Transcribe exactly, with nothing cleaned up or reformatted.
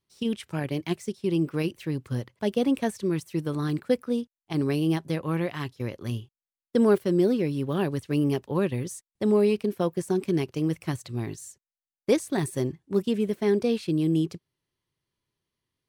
huge part in executing great throughput by getting customers through the line quickly and ringing up their order accurately. The more familiar you are with ringing up orders, the more you can focus on connecting with customers. This lesson will give you the foundation you need to